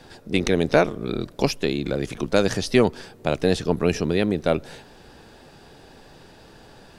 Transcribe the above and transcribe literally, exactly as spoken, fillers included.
de incrementar el coste y la dificultad de gestión para tener ese compromiso medioambiental.